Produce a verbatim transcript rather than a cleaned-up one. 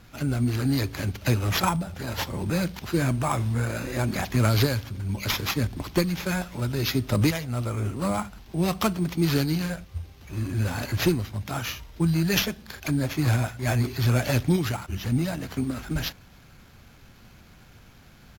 أن الميزانية كانت أيضا صعبة، فيها صعوبات وفيها بعض يعني احترازات من مؤسسات مختلفة، وهذا شيء طبيعي نظرا للوضع. وقدمت ميزانية ألفين وثمانية عشر واللي لا شك أن فيها يعني إجراءات موجعة للجميع، لكن ما فماش